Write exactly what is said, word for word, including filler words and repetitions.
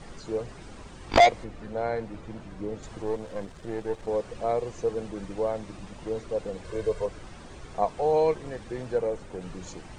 R fifty-nine between Gideonskron and Vredefort, R seven twenty-one between Gideonstad and Vredefort are all in a dangerous condition.